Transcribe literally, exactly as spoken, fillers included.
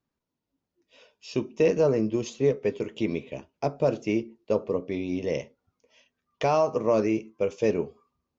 S'obté de la indústria petroquímica a partir del propilè. Cal rodi per fer-ho.